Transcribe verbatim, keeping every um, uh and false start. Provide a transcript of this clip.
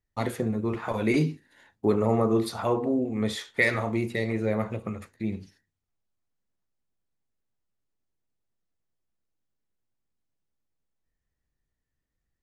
عارف ان دول حواليه وان هما دول صحابه، مش كائن عبيط يعني زي ما احنا كنا فاكرين.